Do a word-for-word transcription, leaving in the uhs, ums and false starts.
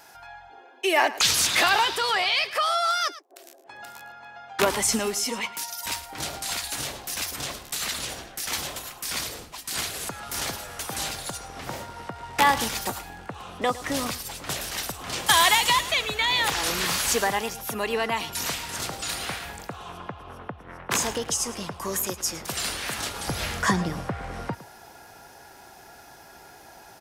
いや、力と栄光を私の後ろへ。ターゲットロックオン。抗ってみなよ。縛られるつもりはない。射撃諸言構成中。完了。